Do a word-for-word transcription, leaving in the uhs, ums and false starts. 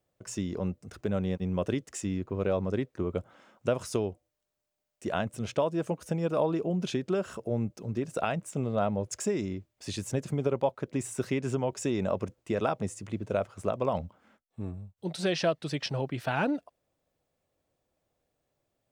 und ich bin noch nie in Madrid gsi, Real Madrid schauen. Und einfach so, die einzelnen Stadien funktionieren alle unterschiedlich und, und jedes einzelne einmal zu sehen. Es ist jetzt nicht auf meiner Bucketlist, sich jedes Mal gesehen, aber die Erlebnisse, die bleiben dir einfach ein Leben lang. Mhm. Und du sagst ja, du bist ein Hobby-Fan.